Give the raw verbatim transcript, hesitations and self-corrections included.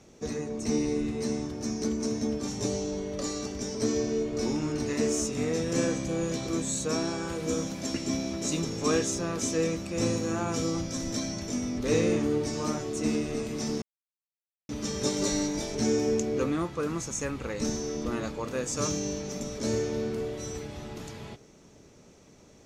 Un desierto he cruzado, sin fuerzas he quedado, vengo a ti. Lo mismo podemos hacer en re con el acorde de sol.